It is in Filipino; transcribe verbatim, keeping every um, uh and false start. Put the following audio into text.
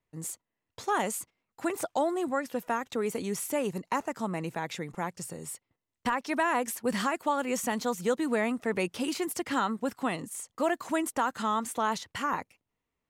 Plus, Quince only works with factories that use safe and ethical manufacturing practices. Pack your bags with high-quality essentials you'll be wearing for vacations to come with Quince. Go to quince.com slash pack